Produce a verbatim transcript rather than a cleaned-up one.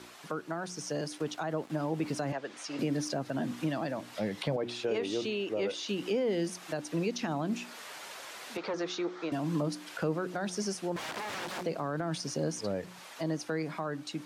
pervert narcissist, which I don't know because I haven't seen any of this stuff, and I'm, you know, I don't. I can't wait to show if you. If she, if it. she is, that's going to be a challenge, because if she, you know, most covert narcissists will, they are a narcissist, right? And it's very hard to